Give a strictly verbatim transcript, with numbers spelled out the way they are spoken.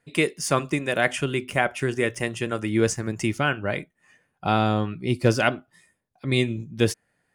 make it something that actually captures the attention of the U S M N T fan, right? Um, because I'm, I mean, the